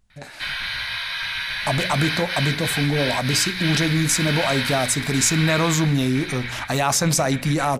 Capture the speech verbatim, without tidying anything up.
Aby, aby, to, aby to fungovalo, aby si úředníci nebo ajťáci, kteří si nerozumějí, a já jsem z í té a